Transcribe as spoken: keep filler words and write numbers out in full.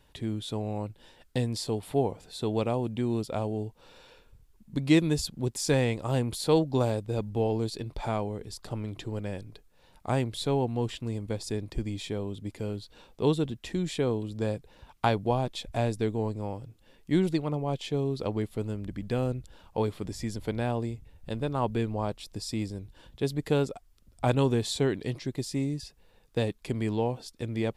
to so on and so forth. So what I will do is I will begin this with saying, I am so glad that Ballers in Power is coming to an end. I am so emotionally invested into these shows because those are the two shows that I watch as they're going on. Usually when I watch shows, I wait for them to be done, I wait for the season finale, and then I'll binge watch the season, just because I know there's certain intricacies that can be lost in the